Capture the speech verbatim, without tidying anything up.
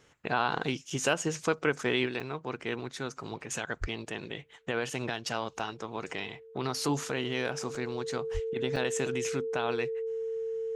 Ah, y quizás eso fue preferible, ¿no? Porque muchos como que se arrepienten de, de haberse enganchado tanto, porque uno sufre, llega a sufrir mucho y deja de ser disfrutable.